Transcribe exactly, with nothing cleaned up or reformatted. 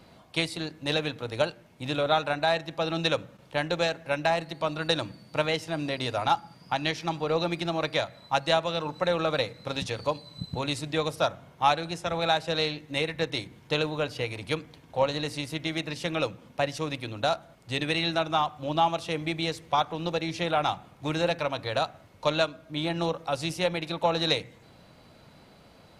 കേസിൽ നിലവിൽ പ്രതികൾ ഇതിലൊരാൾ രണ്ടായിരത്തി പതിനൊന്നിലും രണ്ടുപേർ രണ്ടായിരത്തി പന്ത്രണ്ടിലും പ്രവേശനം നേടിയതാണ്. അന്വേഷണം പുരോഗമിക്കുന്ന മുറയ്ക്ക് അധ്യാപകർ ഉൾപ്പെടെയുള്ളവരെ പ്രതി ചേർക്കും. പോലീസ് ഉദ്യോഗസ്ഥർ ആരോഗ്യ സർവകലാശാലയിൽ നേരിട്ടെത്തി തെളിവുകൾ ശേഖരിക്കും. കോളേജിലെ സി സി ടി വി ദൃശ്യങ്ങളും പരിശോധിക്കുന്നുണ്ട്. ജനുവരിയിൽ നടന്ന മൂന്നാം വർഷ M B B S part ഒന്ന് പരീക്ഷയിലാണ് ഗുരുതര ക്രമക്കേട്. കൊല്ലം മീയണ്ണൂർ അസീസിയ മെഡിക്കൽ കോളേജിലെ